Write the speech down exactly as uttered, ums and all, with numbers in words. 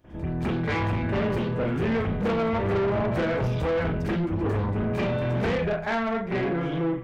The little brother that swam to the world made the alligators look